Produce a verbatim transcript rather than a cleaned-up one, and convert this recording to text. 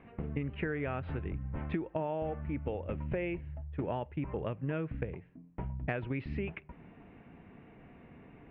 in curiosity to all people of faith, to all people of no faith, as we seek